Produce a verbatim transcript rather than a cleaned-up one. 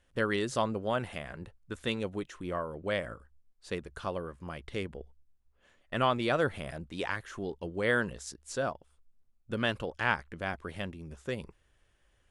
There is, on the one hand, the thing of which we are aware, say the color of my table, and on the other hand, the actual awareness itself, the mental act of apprehending the thing.